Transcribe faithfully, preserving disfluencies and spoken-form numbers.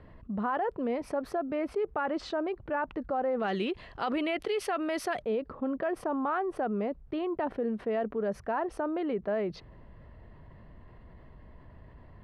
भारत में सबसँ बेसी पारिश्रमिक प्राप्त करय वाली अभिनेत्री सबमे सँ एक हुनकर सम्मान सबमे तीन टा फिल्मफेयर पुरस्कार सम्मिलित अछि।